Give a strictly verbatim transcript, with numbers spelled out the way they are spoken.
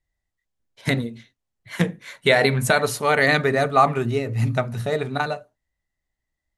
يعني يعني من سعر الصغير عنب يقابل عمرو دياب. انت متخيل النقله؟